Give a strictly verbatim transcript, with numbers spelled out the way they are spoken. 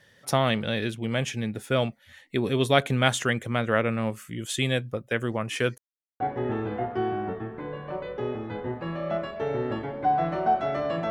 time, as we mentioned in the film, it, it was like in Master and Commander. I don't know if you've seen it, but everyone should.